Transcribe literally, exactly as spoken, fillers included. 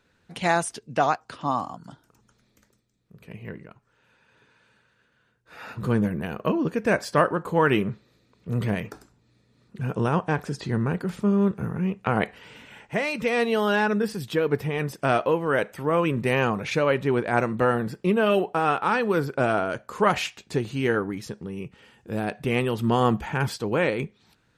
Cast dot com. Okay, here we go. I'm going there now. Oh, look at that. Start recording. Okay. Allow access to your microphone. All right. All right. Hey, Daniel and Adam. This is Joe Batanz uh, over at Throwing Down, a show I do with Adam Burns. You know, uh, I was uh, crushed to hear recently that Daniel's mom passed away.